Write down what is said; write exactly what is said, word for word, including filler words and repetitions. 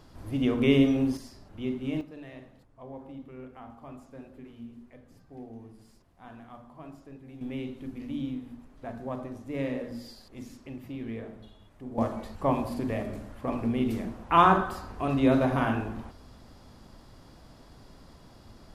video games, be it the internet, our people are constantly exposed and are constantly made to believe that what is theirs is inferior to what comes to them from the media. Art, on the other hand,